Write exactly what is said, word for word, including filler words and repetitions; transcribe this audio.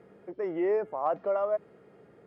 ये फहद खड़ा हुआ है।